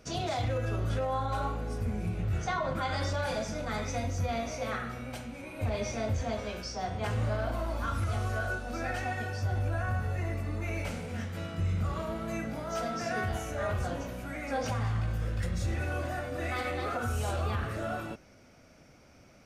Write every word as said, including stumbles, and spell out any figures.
新人入主说，下舞台的时候也是男生先下，回身牵女生，两个，好，两个回身牵女生，绅士的，然后走坐下来，男男朋友一样。